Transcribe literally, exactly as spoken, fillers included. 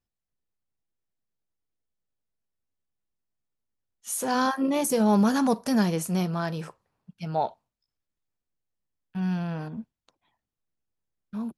さんねん生はまだ持ってないですね、周りふでも。うーん。なん